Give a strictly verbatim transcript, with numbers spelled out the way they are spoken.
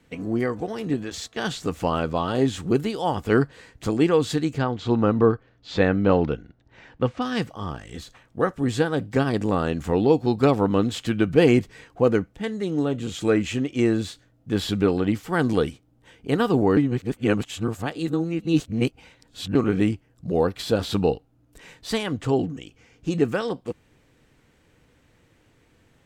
We are going to discuss the Five Eyes with the author, Toledo City Council member Sam Meldon. The Five Eyes represent a guideline for local governments to debate whether pending legislation is disability-friendly. In other words, more accessible. Sam told me he developed the